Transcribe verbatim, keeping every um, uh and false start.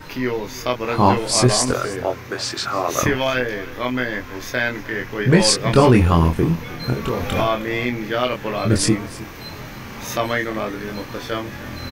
half-sister of Missus Harlow. Miss Dolly Harvey, her daughter. Missy